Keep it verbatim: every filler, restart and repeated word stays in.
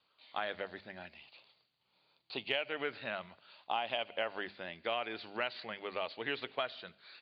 I have everything I need. Together with him, I have everything. God is wrestling with us. Well, here's the question.